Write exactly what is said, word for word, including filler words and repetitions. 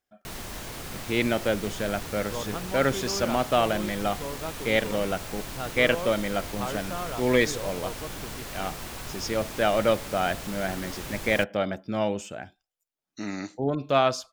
hinnoiteltu siellä pörssi, pörssissä matalemmilla kertoilla, kertoimilla kuin sen tulisi olla. Ja se sijoittaja odottaa, että myöhemmin sit ne kertoimet nousee. Mm. Kun taas